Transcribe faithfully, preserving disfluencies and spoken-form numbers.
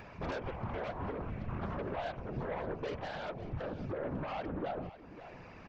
That's the last as long as they have, because their body does.